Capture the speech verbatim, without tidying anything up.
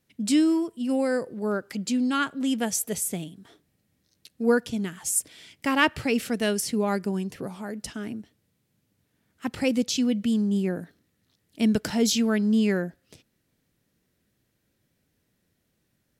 Do your work. Do not leave us the same. Work in us. God, I pray for those who are going through a hard time. I pray that you would be near. And because you are near,